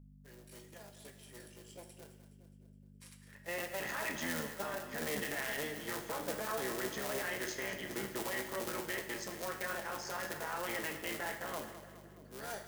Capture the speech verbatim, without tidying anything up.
We got six years of substance. And, and how did you uh, come into that? You're from the Valley originally. I understand you moved away for a little bit, did some work out outside the Valley, and then came back home. Correct.